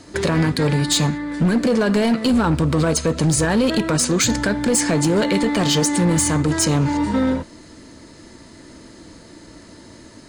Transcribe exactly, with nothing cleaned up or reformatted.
Петра Анатольевича. Мы предлагаем и вам побывать в этом зале и послушать, как происходило это торжественное событие.